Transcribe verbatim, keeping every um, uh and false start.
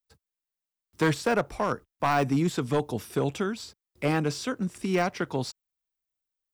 They're set apart by the use of vocal filters and a certain theatrical